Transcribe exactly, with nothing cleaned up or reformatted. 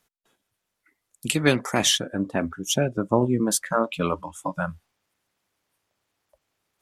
Given pressure and temperature, the volume is calculable for them.